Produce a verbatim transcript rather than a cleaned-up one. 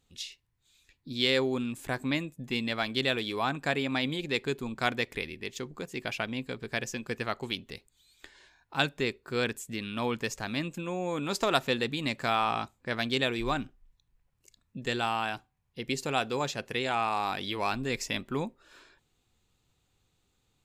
E un fragment din Evanghelia lui Ioan care e mai mic decât un card de credit, deci o bucățică așa mică pe care sunt câteva cuvinte. Alte cărți din Noul Testament nu, nu stau la fel de bine ca, ca Evanghelia lui Ioan. De la epistola a doua și a treia Ioan, de exemplu,